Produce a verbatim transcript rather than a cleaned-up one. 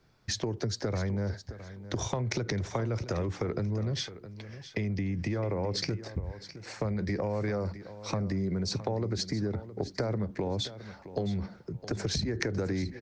stortingsterreine toeganklik en veilig te hou vir inwoners, en die D A raadslid van die area gaan die munisipale bestuurder op terme plaas om te verseker dat die